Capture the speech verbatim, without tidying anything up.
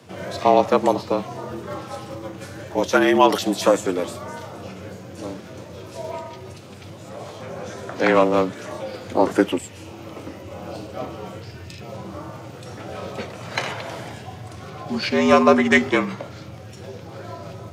Biz kahvaltı yapmadık da. Poğaça neyimi aldık şimdi çay söyleriz. Eyvallah abi. Afiyet olsun. Bu şeyin yanına bir gidelim diyorum.